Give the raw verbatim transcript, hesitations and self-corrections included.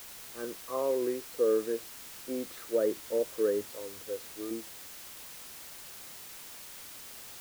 An hourly service each way operates on this route.